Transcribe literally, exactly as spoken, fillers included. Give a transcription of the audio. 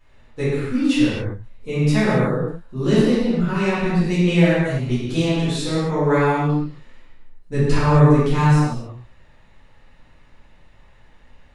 The creature, in terror, lifted him high up into the air and began to circle around the tower of the castle.